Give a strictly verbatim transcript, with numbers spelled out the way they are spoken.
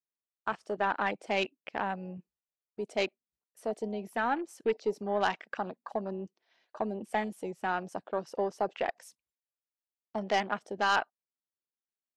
after that, I take um, we take certain exams, which is more like a kind of common common sense exams across all subjects. And then after that,